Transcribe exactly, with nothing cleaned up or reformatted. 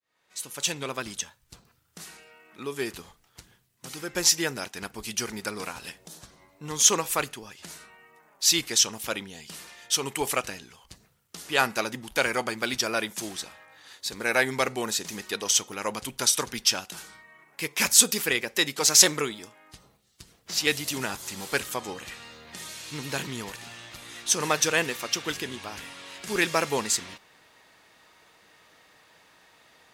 Sto facendo la valigia. Lo vedo. Ma dove pensi di andartene a pochi giorni dall'orale? Non sono affari tuoi. Sì che sono affari miei. Sono tuo fratello. Piantala di buttare roba in valigia alla rinfusa. Sembrerai un barbone se ti metti addosso quella roba tutta stropicciata. Che cazzo ti frega a te di cosa sembro io? Siediti un attimo, per favore. Non darmi ordini. Sono maggiorenne e faccio quel che mi pare. Pure il barbone se mi...